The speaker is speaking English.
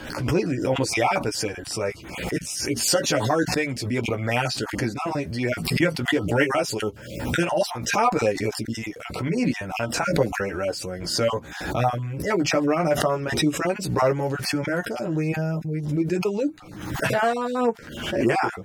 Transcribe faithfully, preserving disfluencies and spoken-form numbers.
completely almost the opposite. It's like it's it's such a hard thing to be able to master, because not only do you have to, you have to be a great wrestler, but then also on top of that you have to be a comedian on top of great wrestling. So um, yeah, we traveled around. I found my two friends, brought them over to America, and we uh, we we did the loop. Oh, yeah.